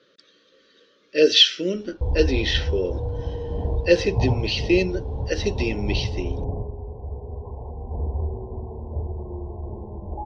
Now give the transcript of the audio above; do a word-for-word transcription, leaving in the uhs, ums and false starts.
Ad cfun, ad yecfu, ad t-id-mmektin, ad t-id-yemmekti.